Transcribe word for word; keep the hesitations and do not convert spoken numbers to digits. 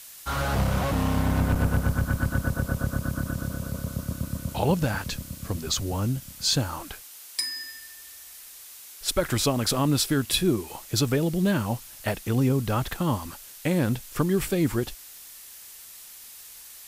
All of that from this one sound. Spectrasonic's Omnisphere two is available now at ilio dot com and from your favorite